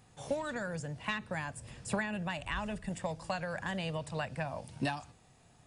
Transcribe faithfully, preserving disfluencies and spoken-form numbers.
hoarders and pack rats surrounded by out-of-control clutter, unable to let go. Now,